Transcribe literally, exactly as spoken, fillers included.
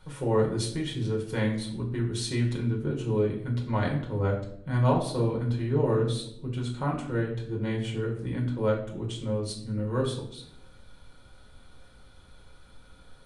Therefore, the species of things would be received individually into my intellect, and also into yours, which is contrary to the nature of the intellect which knows universals.